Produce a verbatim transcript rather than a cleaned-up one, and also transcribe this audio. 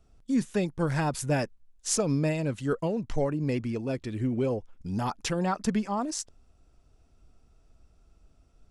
You think perhaps that some man of your own party may be elected who will not turn out to be honest?